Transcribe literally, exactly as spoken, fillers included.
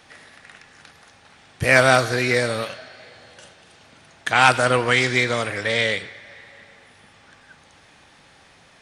பேராசிரியர் காதர் வைதீன் அவர்களே,